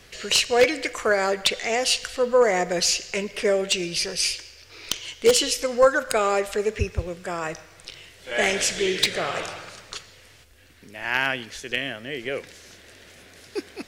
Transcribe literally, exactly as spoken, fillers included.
persuaded the crowd to ask for Barabbas and kill Jesus. This is the word of God for the people of God. Thanks, Thanks be to God. Now you can sit down. There you go.